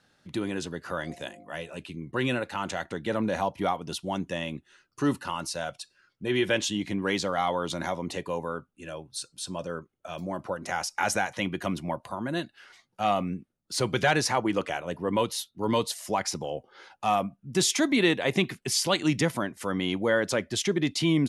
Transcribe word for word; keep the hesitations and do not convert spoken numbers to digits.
doing it as a recurring thing, right? Like you can bring in a contractor, get them to help you out with this one thing, prove concept. Maybe eventually you can raise our hours and have them take over, you know, some other uh, more important tasks as that thing becomes more permanent. Um, so, but that is how we look at it. Like remote's, remote's flexible. Um, distributed, I think is slightly different for me, where it's like distributed teams